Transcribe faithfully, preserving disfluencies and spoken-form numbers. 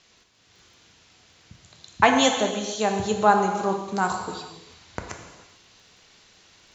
а нет обезьян ебаный в рот нахуй